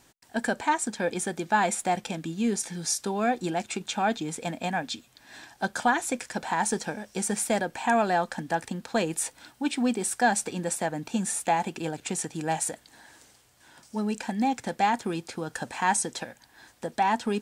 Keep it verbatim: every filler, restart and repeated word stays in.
A capacitor is a device that can be used to store electric charges and energy. A classic capacitor is a set of parallel conducting plates, which we discussed in the seventeenth static electricity lesson. When we connect a battery to a capacitor, the battery